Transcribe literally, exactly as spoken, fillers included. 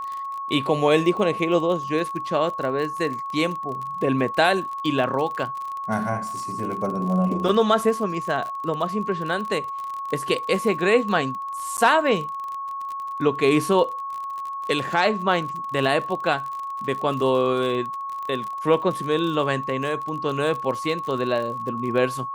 Y como él dijo en el Halo dos, yo he escuchado a través del tiempo, del metal y la roca. Ajá, sí, sí, sí, recuerdo el monólogo. No nomás eso, Misa, lo más impresionante es que ese Gravemind sabe lo que hizo el Hivemind de la época de cuando el, el Flow consumió el noventa y nueve punto nueve por ciento de la, del universo.